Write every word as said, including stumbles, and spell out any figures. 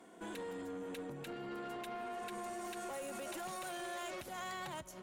Why you be doing like that?